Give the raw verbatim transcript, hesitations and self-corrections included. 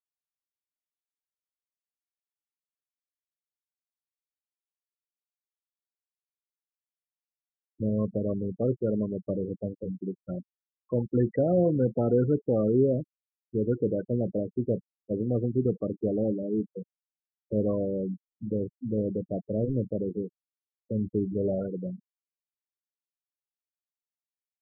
No, para mí parquear no me parece tan complicado. Complicado me parece todavía, yo creo que ya con la práctica es más sencillo parquearlo de ladito, pero de, de, de para atrás me parece sencillo, la verdad.